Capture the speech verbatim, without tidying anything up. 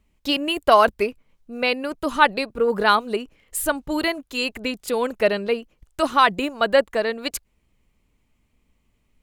ਯਕੀਨੀ ਤੌਰ 'ਤੇ, ਮੈਨੂੰ ਤੁਹਾਡੇ ਪ੍ਰੋਗਰਾਮ ਲਈ ਸੰਪੂਰਨ ਕੇਕ ਦੀ ਚੋਣ ਕਰਨ ਲਈ ਤੁਹਾਡੀ ਮਦਦ ਕਰਨ ਵਿੱਚ ਖੁਸ਼ੀ ਹੋਵੇਗੀ।